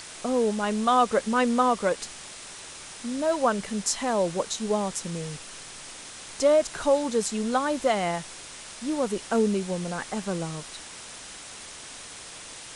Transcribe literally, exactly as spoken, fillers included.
Oh, my Margaret, my Margaret! No one can tell what you are to me. Dead cold as you lie there, you are the only woman I ever loved.